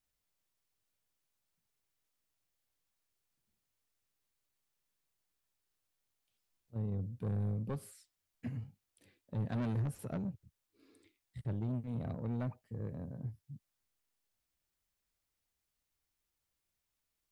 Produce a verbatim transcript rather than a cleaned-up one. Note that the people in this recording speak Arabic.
طيب آه، بص. آه، أنا اللي هسأل. خليني أقول لك. آه،